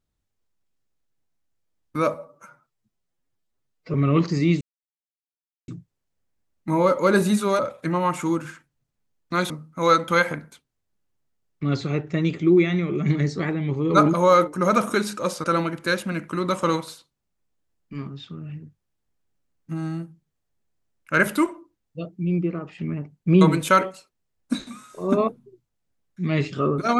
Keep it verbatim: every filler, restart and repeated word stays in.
لا. طب ما انا قلت زيزو. ما هو ولا زيزو ولا إمام عاشور. نايس، هو أنت واحد. ناقص واحد تاني كلو يعني، ولا ناقص واحد المفروض لا، اقوله؟ هو كلوهاتك خلصت أصلا، أنت لو ما جبتهاش من الكلو ده خلاص. ناقص واحد. مم. عرفته؟ لا، مين بيلعب شمال؟ هو بن مين؟ شرقي. اه، ماشي خلاص. لا